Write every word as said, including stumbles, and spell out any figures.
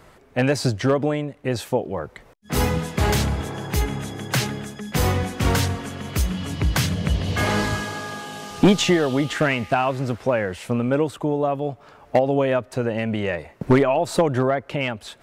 And this is Dribbling is Footwork. Each year we train thousands of players from the middle school level all the way up to the N B A. We also direct camps